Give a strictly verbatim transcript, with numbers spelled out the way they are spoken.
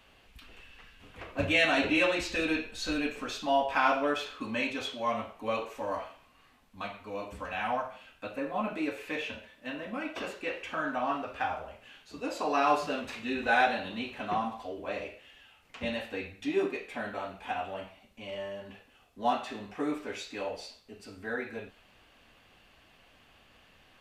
Again, ideally suited, suited for small paddlers who may just want to go out for a, might go out for an hour, but they want to be efficient and they might just get turned on to paddling. So this allows them to do that in an economical way. And if they do get turned on to paddling and want to improve their skills, it's a very good